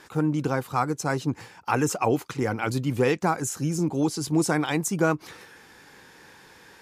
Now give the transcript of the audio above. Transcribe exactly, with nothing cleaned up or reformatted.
können die drei Fragezeichen alles aufklären. Also die Welt da ist riesengroß. Es muss ein einziger